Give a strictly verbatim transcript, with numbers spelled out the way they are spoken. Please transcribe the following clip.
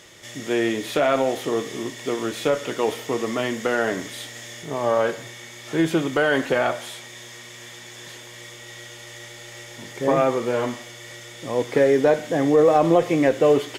the saddles or the receptacles for the main bearings. Alright, these are the bearing caps. Okay. Five of them. Okay, that and we're I'm looking at those